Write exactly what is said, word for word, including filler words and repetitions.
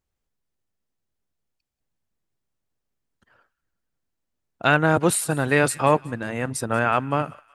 انا بص، انا ليا اصحاب من ايام ثانويه عامه.